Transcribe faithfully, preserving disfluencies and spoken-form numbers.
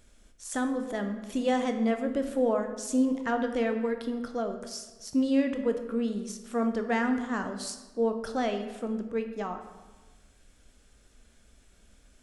Some of them Thea had never before seen out of their working clothes, smeared with grease from the roundhouse or clay from the brickyard.